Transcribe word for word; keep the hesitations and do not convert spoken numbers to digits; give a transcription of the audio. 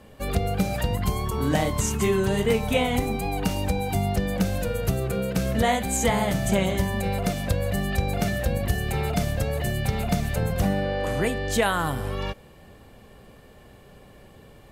Let's do it again. Let's add ten. Great job!